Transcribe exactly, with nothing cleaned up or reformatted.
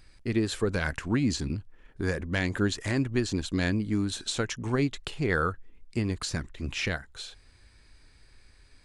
It is for that reason that bankers and businessmen use such great care in accepting checks.